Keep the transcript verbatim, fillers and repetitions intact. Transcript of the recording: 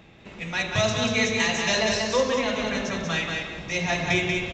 In my personal case, as well as so many other friends of mine, they have been